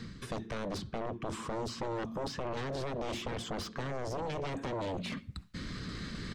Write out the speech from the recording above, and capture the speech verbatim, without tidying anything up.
afetados pelo tufão são aconselhados a deixar suas casas imediatamente.